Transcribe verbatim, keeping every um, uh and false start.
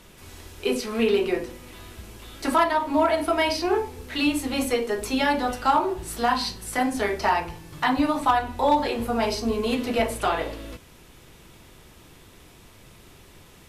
It's really good. To find out more information, please visit the T I dot com slash sensor tag and you will find all the information you need to get started.